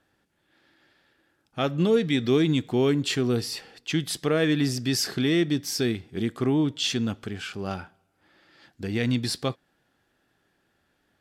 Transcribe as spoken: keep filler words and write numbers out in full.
Одной бедой не кончилось, чуть справились с бесхлебицей, рекрутчина пришла. Да я не беспокоюсь.